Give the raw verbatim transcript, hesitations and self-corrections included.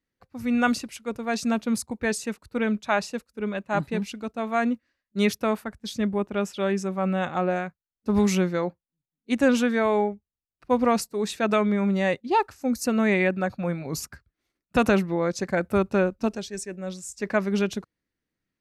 powinnam się przygotować, na czym skupiać się, w którym czasie, w którym etapie mhm. przygotowań, niż to faktycznie było teraz realizowane, ale to był żywioł. I ten żywioł po prostu uświadomił mnie, jak funkcjonuje jednak mój mózg. To też było ciekawe, to, to, to też jest jedna z ciekawych rzeczy,